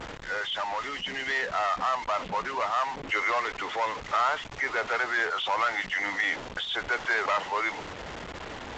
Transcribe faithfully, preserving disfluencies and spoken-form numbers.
شمالی و جنوبی هم برفباری و هم جریان طوفان است که در طرف سالنگ جنوبی شدت برفباری